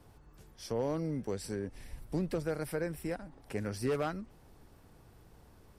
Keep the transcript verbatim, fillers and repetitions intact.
Son pues eh, puntos de referencia que nos llevan